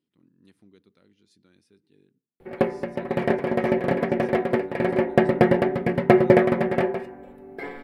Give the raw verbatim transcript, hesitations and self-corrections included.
To nefunguje to tak, že si donesete